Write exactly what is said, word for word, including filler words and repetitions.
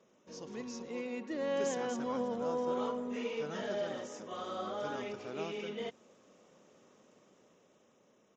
صفر صفر تسعة سبعة ثلاثة ثلاثة ثلاثة ثلاثة ثلاثة